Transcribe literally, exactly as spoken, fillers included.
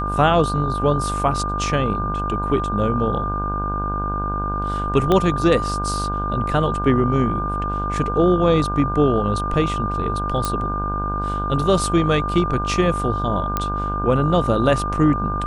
Thousands once fast chained do quit no more. But what exists and cannot be removed should always be borne as patiently as possible, and thus we may keep a cheerful heart when another less prudent